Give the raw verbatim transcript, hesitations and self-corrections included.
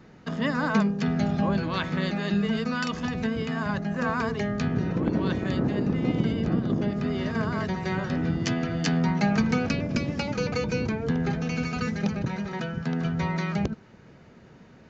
خيام ونوحد اللي ما الخفيات داري ونوحد اللي ما الخفيات داري